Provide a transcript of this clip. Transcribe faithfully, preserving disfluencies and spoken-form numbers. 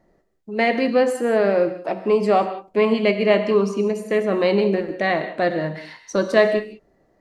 मैं भी बस अ, अपनी जॉब में ही लगी रहती हूँ, उसी में से समय नहीं मिलता है, पर सोचा कि